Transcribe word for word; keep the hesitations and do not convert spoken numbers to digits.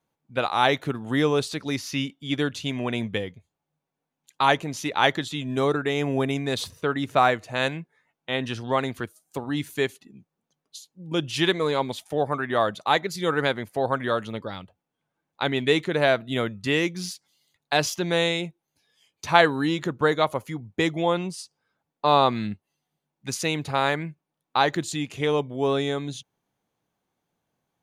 that I could realistically see either team winning big. I can see I could see Notre Dame winning this thirty-five ten and just running for three fifty, legitimately almost four hundred yards. I could see Notre Dame having four hundred yards on the ground. I mean, they could have, you know, Diggs, Estime, Tyree could break off a few big ones. Um, the same time, I could see Caleb Williams